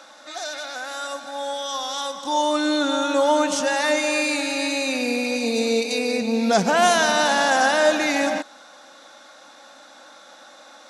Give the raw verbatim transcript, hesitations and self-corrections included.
كل شيء هالك